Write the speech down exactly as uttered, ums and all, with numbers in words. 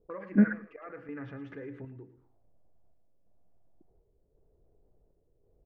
تروحي بقى كنت قاعده فين عشان مش لاقي فندق؟